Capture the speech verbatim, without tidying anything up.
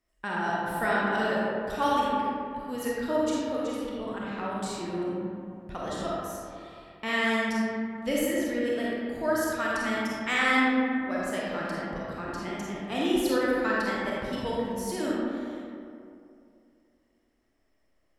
uh, from a colleague who is a coach who coaches people on how to publish books. And this is really like course content and website content, book content, and any sort of content that people consume.